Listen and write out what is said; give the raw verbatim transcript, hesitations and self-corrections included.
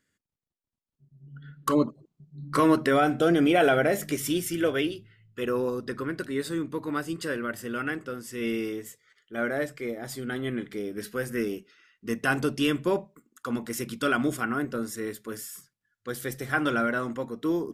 ¿Cómo, cómo te va, Antonio? Mira, la verdad es que sí, sí lo veí, pero te comento que yo soy un poco más hincha del Barcelona, entonces la verdad es que hace un año en el que después de, de tanto tiempo, como que se quitó la mufa, ¿no? Entonces, pues, pues festejando, la verdad, un poco. ¿Tú,